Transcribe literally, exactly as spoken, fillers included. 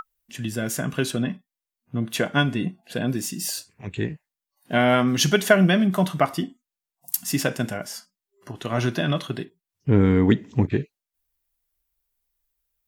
Tu les as assez impressionnés. Donc tu as un dé, c'est un dé six. Ok. Euh, je peux te faire une, même une contrepartie, si ça t'intéresse, pour te rajouter un autre dé. Euh, oui, ok.